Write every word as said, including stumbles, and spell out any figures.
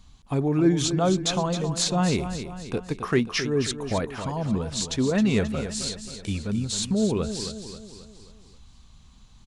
I will lose no time in saying that the creature is quite harmless to any of us, even the smallest.